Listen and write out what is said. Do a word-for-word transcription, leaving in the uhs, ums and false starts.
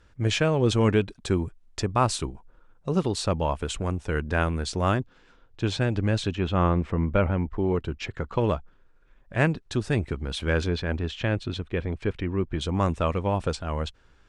Michelle was ordered to Tibasu, a little sub-office one-third down this line, to send messages on from Berhampur to Chikakola, and to think of Miss Vezes and his chances of getting fifty rupees a month out of office hours,